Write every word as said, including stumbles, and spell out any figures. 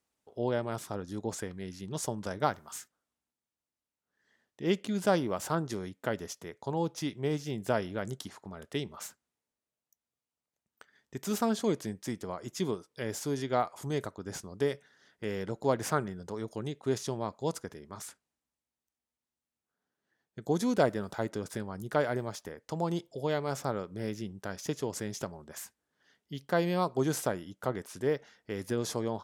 大山康晴十五世名人の存在があります。永久在位はさんじゅういっかいでして、このうち名人在位がにき含まれています。で通算勝率については一部、えー、数字が不明確ですので、えー、ろくわりさんりんの横にクエスチョンマークをつけています。ごじゅうだいでのタイトル戦はにかいありまして、ともに大山康晴名人に対して挑戦したものです。いっかいめはごじゅっさいいっかげつでゼロしょうよんは